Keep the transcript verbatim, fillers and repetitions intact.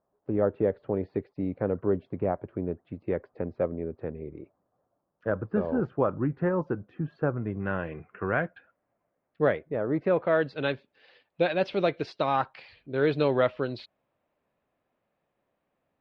the R T X twenty sixty kind of bridged the gap between the G T X ten seventy and the ten eighty. Yeah, but this so, is what retails at two seventy-nine, correct? Right. Yeah, retail cards, and I've that, that's for like the stock. There is no reference